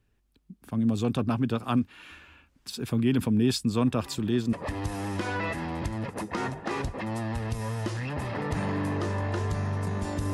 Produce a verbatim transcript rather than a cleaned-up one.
Ich fange immer Sonntagnachmittag an, das Evangelium vom nächsten Sonntag zu lesen.